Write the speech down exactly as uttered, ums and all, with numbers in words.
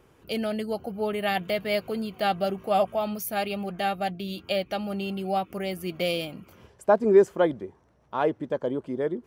ino niguo kuburira ndebe kunyita mbaru kwao kwa Musalia Mudavadi eta munini wa president. Starting this Friday, I Peter Kariuki Ireri